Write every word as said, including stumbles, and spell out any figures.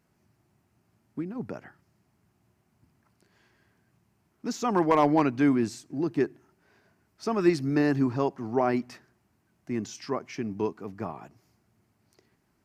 We know better. This summer, what I want to do is look at some of these men who helped write the instruction book of God.